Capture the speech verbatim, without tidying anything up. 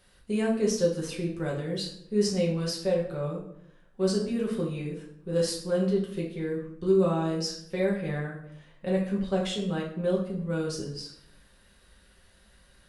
The youngest of the three brothers, whose name was Ferko, was a beautiful youth, with a splendid figure, blue eyes, fair hair, and a complexion like milk and roses.